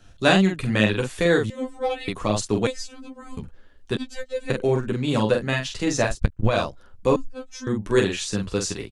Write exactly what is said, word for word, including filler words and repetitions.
Lanyard commanded a fair view of Roddy across the waist of the room. The detective had ordered a meal that matched his aspect well, both of true British simplicity.